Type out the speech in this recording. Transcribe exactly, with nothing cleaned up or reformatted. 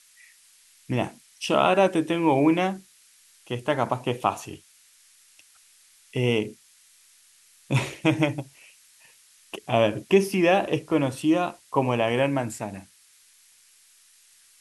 Mira, yo ahora te tengo una que está capaz que es fácil. Eh, a ver, ¿qué ciudad es conocida como la Gran Manzana?